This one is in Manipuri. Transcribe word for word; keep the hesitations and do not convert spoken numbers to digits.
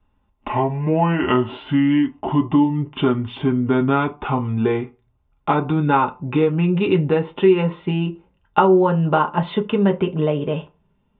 ꯊꯝꯃꯣꯏ ꯑꯁꯤ ꯈꯨꯗꯨꯝ ꯆꯟꯁꯤꯟꯗꯅ ꯊꯝꯂꯦ꯫ ꯑꯗꯨꯅ ꯒꯦꯃꯤꯡꯒꯤ ꯏꯟꯗꯁꯇ꯭ꯔꯤ ꯑꯁꯤ ꯑꯑꯣꯟꯕ ꯑꯁꯨꯛꯀꯤ ꯃꯇꯤꯛ ꯂꯩꯔꯦ꯫